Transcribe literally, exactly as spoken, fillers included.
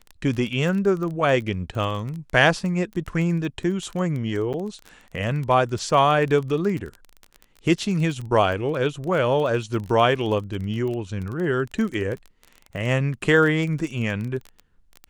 to the end of the wagon tongue, passing it between the two swing mules and by the side of the leader, hitching his bridle as well as the bridle of the mules in rear to it, and carrying the end